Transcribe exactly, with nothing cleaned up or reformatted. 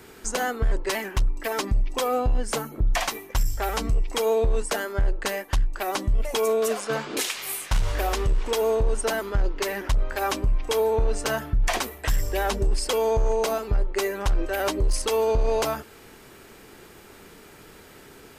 My girl, come closer, come closer, my girl, come closer, come closer, my girl, come closer. Double soa, my girl, double soa.